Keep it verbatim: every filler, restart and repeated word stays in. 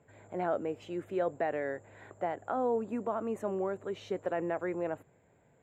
and how it makes you feel better that, oh, you bought me some worthless shit that I'm never even gonna